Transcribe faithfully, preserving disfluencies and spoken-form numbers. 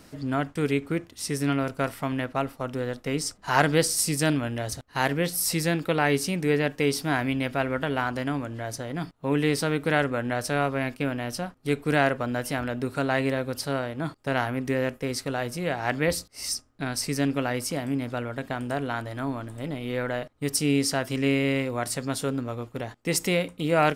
not to recruit seasonal worker from Nepal for two thousand twenty-three harvest season भनिरहेछ harvest season को लागि चाहिँ two thousand twenty-three मा हामी नेपालबाट लादैनौ भनिरहेछ हैन होले सबै कुराहरु भनिरहेछ अब यहाँ के भनेछ यो कुराहरु भन्दा चाहिँ हामीलाई दुःख लागिरहेको छ हैन तर हामी two thousand twenty-three को लागि चाहिँ harvest सीजन को लागि चाहिँ हामी नेपालबाट कामदार लादैनौ भन्नु हैन यो एउटा यो चाहिँ साथीले WhatsApp मा सोध्नु भएको कुरा त्यस्तै यो